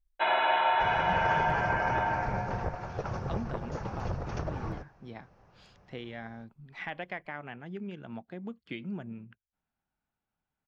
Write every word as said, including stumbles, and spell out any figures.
ấn tượng với các bạn. Dạ. Thì, à, hai trái cacao này nó giống như là một cái bước chuyển mình